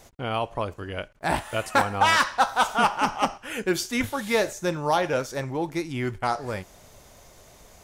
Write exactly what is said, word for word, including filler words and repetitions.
Yeah, I'll probably forget. That's why not. If Steve forgets, then write us and we'll get you that link.